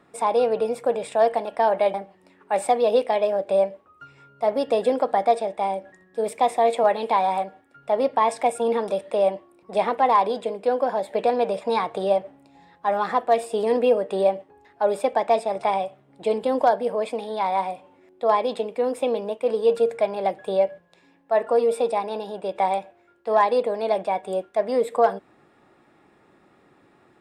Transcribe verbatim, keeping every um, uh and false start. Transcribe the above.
सारे एविडेंस को डिस्ट्रॉय करने का ऑर्डर है और सब यही कर रहे होते हैं। तभी तेजुन को पता चलता है कि उसका सर्च वारंट आया है। तभी पास्ट का सीन हम देखते हैं जहाँ पर आरी जुनक्यों को हॉस्पिटल में देखने आती है और वहाँ पर सियुन भी होती है और उसे पता चलता है जुनक्यों को अभी होश नहीं आया है। तो आरी जुनक्यों से मिलने के लिए जिद करने लगती है पर कोई उसे जाने नहीं देता है। तो आरी रोने लग जाती है। तभी उसको